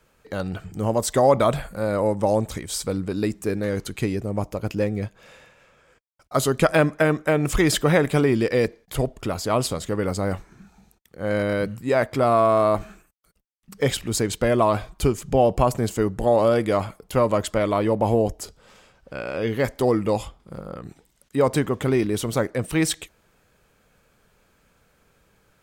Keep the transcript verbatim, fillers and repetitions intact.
En, nu har han varit skadad och vantrivs väl lite nere i Turkiet när han varit där rätt länge. Alltså en, en, en frisk och hel Khalili är toppklass i allsvenskan, vill jag säga. Eh, jäkla explosiv spelare, tuff, bra passningsfot, bra öga, tvåvägsspelare, jobbar hårt, eh, i rätt ålder. Eh, jag tycker Khalili, som sagt, en frisk